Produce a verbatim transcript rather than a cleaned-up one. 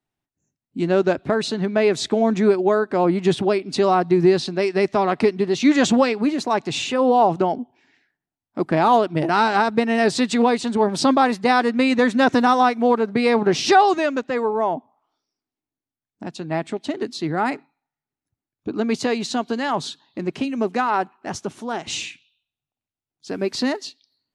You know, that person who may have scorned you at work, oh, you just wait until I do this, and they, they thought I couldn't do this. You just wait. We just like to show off, don't we? Okay, I'll admit, I, I've been in those situations where when somebody's doubted me, there's nothing I like more than to be able to show them that they were wrong. That's a natural tendency, right? But let me tell you something else. In the kingdom of God, that's the flesh. Does that make sense?